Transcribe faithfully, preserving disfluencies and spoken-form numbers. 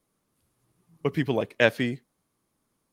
But people like Effie,